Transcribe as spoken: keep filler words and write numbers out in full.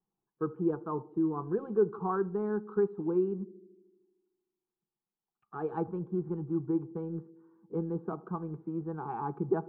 for P F L two. Um, really good card there, Chris Wade. I, I think he's going to do big things in this upcoming season. I, I could definitely